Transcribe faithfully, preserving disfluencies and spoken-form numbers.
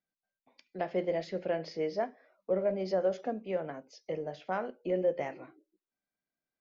La Federació Francesa organitza dos campionats, el d'asfalt i el de terra.